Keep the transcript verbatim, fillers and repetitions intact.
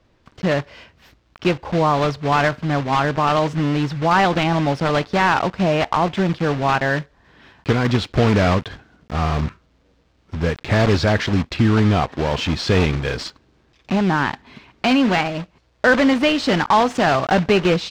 to give koalas water from their water bottles, and these wild animals are like, yeah, okay, I'll drink your water. Can I just point out um, that Kat is actually tearing up while she's saying this? I am not. Anyway, urbanization, also a big issue.